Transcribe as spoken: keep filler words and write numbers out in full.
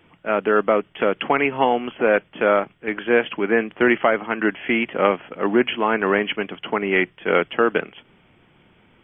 Uh, there are about uh, twenty homes that uh, exist within thirty-five hundred feet of a ridgeline arrangement of twenty-eight uh, turbines.